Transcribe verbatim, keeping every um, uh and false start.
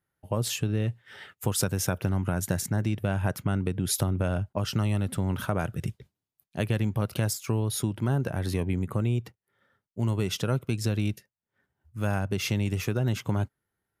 آغاز شده. فرصت ثبت نام را از دست ندید و حتما به دوستان و آشنایانتون خبر بدید. اگر این پادکست رو سودمند ارزیابی میکنید، اونو به اشتراک بگذارید و به شنیده شدنش کمک